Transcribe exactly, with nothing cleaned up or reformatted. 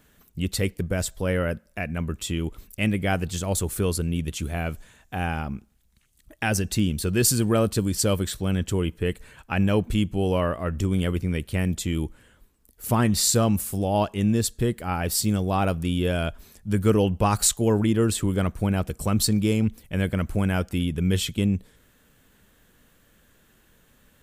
You take the best player at, at number two and a guy that just also fills a need that you have um, as a team. So this is a relatively self-explanatory pick. I know people are are doing everything they can to find some flaw in this pick. I've seen a lot of the uh, the good old box score readers who are going to point out the Clemson game, and they're going to point out the the Michigan